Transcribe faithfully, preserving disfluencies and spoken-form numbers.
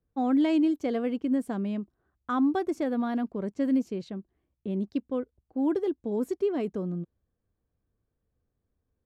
ഓൺലൈനിൽ ചെലവഴിക്കുന്ന സമയം അമ്പത് ശതമാനം കുറച്ചതിന് ശേഷം എനിക്കിപ്പോൾ കൂടുതൽ പോസിറ്റീവ് ആയി തോന്നുന്നു.